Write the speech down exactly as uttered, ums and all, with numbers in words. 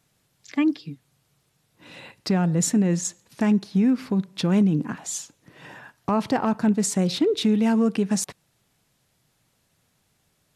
Thank you. To our listeners, thank you for joining us. After our conversation, Julia will give us